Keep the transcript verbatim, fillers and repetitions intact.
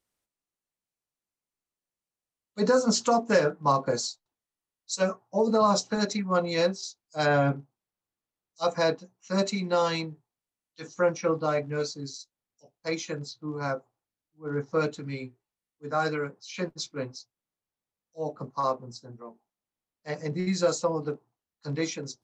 It doesn't stop there, Marcus. So over the last thirty-one years, um, I've had thirty-nine differential diagnoses of patients who have were referred to me with either shin splints or compartment syndrome. And, and these are some of the conditions